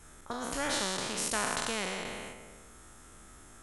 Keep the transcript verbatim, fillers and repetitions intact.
Although he stopped again.